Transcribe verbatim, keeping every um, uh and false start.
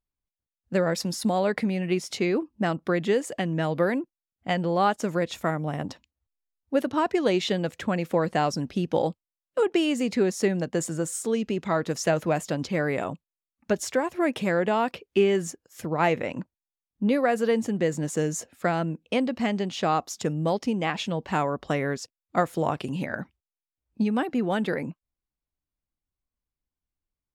There are some smaller communities too, Mount Bridges and Melbourne, and lots of rich farmland. With a population of twenty-four thousand people, it would be easy to assume that this is a sleepy part of southwest Ontario. But Strathroy-Caradoc is thriving. New residents and businesses, from independent shops to multinational power players, are flocking here. You might be wondering,